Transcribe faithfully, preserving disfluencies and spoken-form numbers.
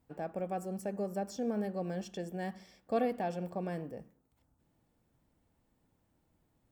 prowadzącego zatrzymanego mężczyznę korytarzem komendy.